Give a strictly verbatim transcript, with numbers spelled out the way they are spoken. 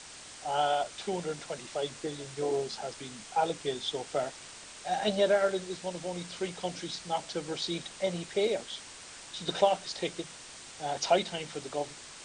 Uh, two hundred twenty-five billion euros has been allocated so far, uh, and yet Ireland is one of only three countries not to have received any payout. So the clock is ticking. Uh, it's high time for the government